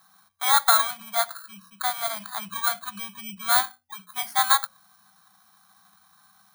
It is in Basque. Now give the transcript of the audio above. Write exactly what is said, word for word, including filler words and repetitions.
Eta paundirak fisikariaren aipu batzuk gehitu ditudaz, utzesamak